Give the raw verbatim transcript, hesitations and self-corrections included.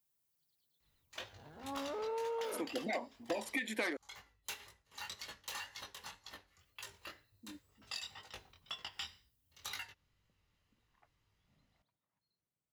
そうか、まあバスケ自体は